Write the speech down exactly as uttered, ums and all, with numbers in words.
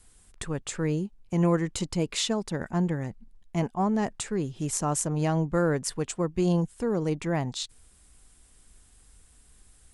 to a tree in order to take shelter under it, and on that tree he saw some young birds which were being thoroughly drenched.